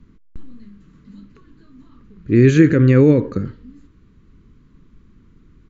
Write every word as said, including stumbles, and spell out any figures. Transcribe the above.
привяжи ко мне okko